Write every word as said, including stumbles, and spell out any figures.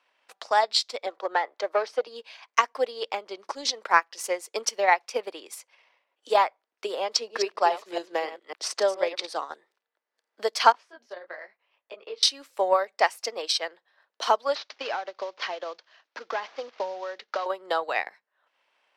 pledged to implement diversity, equity, and inclusion practices into their activities. Yet, the anti-Greek life movement still rages on. The Tufts Observer, in issue four, Destination, published the article titled, Progressing Forward, Going Nowhere.